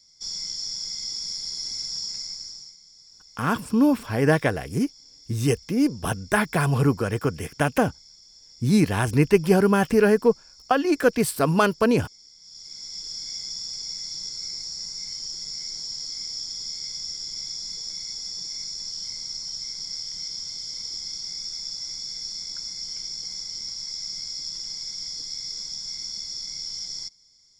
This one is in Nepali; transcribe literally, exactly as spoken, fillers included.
आफ्नो फाइदाका लागि यति भद्दा कामहरू गरेको देख्दा त यी राजनीतिज्ञहरूमाथि रहेको अलिकति सम्मान पनि